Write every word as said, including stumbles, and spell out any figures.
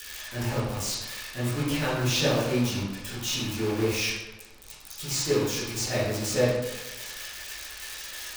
and help us, and if we can, we shall aid you to achieve your wish." He still shook his head as he said,